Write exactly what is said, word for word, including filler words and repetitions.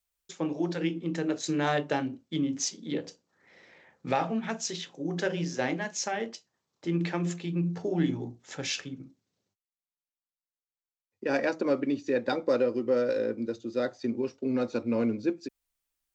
von Rotary International dann initiiert. Warum hat sich Rotary seinerzeit dem Kampf gegen Polio verschrieben? Ja, erst einmal bin ich sehr dankbar darüber, dass du sagst, den Ursprung neunzehnhundertneunundsiebzig.